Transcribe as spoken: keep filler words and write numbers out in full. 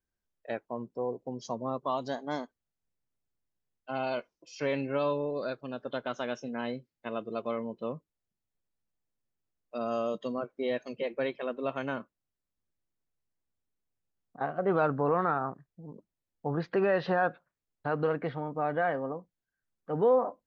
এখন তো ওরকম সময় পাওয়া যায় না। আর ফ্রেন্ডরাও এখন এতটা কাছাকাছি নাই খেলাধুলা করার মতো। আহ তোমার কি এখন কি একবারই খেলাধুলা হয় না? আরে আর বলো না, অফিস থেকে এসে আর খেলাধুলার কি সময় পাওয়া যায় বলো। তবুও